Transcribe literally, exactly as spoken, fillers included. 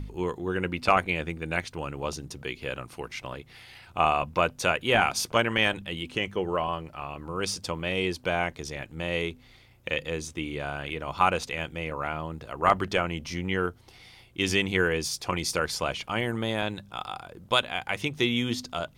we're, we're going to be talking, I think the next one wasn't a big hit, unfortunately. Uh, but, uh, yeah, Spider-Man, you can't go wrong. Uh, Marissa Tomei is back as Aunt May, as the, uh, you know, hottest Aunt May around. Uh, Robert Downey Junior is in here as Tony Stark slash Iron Man. Uh, but I think they used a,